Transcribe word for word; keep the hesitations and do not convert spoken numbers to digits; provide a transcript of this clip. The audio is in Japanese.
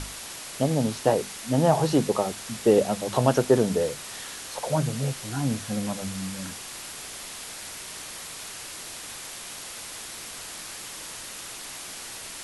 何々したい、何々欲しいとか言って、あの、止まっちゃってるんで、そこまで見えてないんですよね、まだ全然。